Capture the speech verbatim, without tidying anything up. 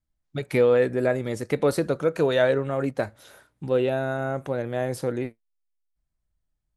Me quedo desde el anime ese, que por cierto, creo que voy a ver una ahorita. Voy a ponerme a eso.